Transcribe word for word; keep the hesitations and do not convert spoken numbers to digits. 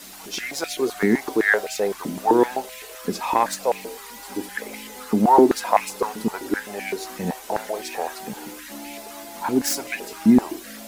Jesus was very clear in saying the world is hostile to the faith. The world is hostile to the good news, and it always has been. I would submit to you